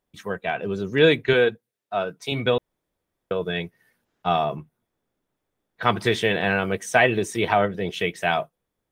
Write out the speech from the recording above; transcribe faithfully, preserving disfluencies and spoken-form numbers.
each workout. It was a really good uh, team building um, competition, and I'm excited to see how everything shakes out